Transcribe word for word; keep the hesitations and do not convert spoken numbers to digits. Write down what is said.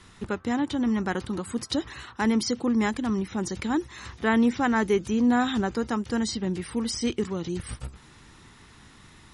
mpampianatra ny amin'ny ambaratonga fototra any amin'ny sekoly miankina amin'ny fanjakana raha ny fanadidina natao tamin'ny taona sivy ambin'ny folo sy roa arivo.